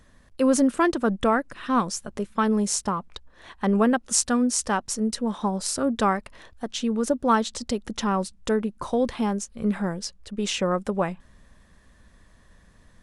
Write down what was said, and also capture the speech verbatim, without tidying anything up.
It was in front of a dark house that they finally stopped, and went up the stone steps into a hall so dark that she was obliged to take the child's dirty, cold hands in hers to be sure of the way.